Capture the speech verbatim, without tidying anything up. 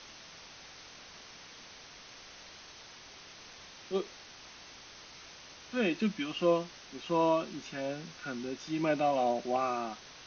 我对，就比如说你说以前肯德基、麦当劳，哇，